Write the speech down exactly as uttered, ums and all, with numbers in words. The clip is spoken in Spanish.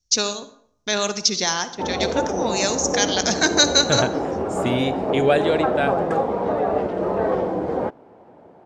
Yo, mejor dicho, ya, yo, yo, yo creo que me voy a buscarla. Sí, igual yo ahorita